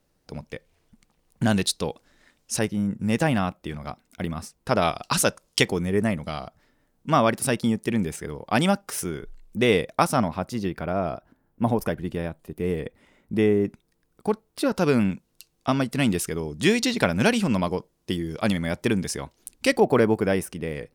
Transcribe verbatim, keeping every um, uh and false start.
と思って、なんでちょっと最近寝たいなっていうのがあります。ただ朝結構寝れないのが、まあ割と最近言ってるんですけど、アニマックスで朝のはちじから魔法使いプリキュアやってて、でこっちは多分あんま言ってないんですけど、じゅういちじからぬらりひょんの孫っていうアニメもやってるんですよ。結構これ僕大好きで、